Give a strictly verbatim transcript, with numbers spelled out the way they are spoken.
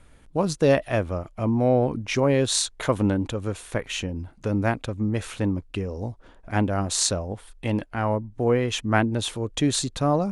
Was there ever a more joyous covenant of affection than that of Mifflin McGill and ourself in our boyish madness for Tusitala?